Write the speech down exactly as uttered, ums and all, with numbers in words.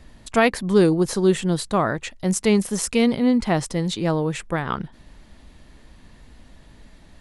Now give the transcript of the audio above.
Strikes blue with solution of starch and stains the skin and intestines yellowish brown.